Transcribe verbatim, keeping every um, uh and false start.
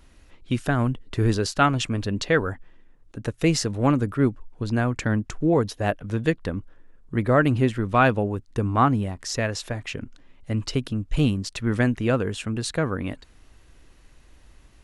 He found, to his astonishment and terror, that the face of one of the group was now turned towards that of the victim, regarding his revival with demoniac satisfaction, and taking pains to prevent the others from discovering it.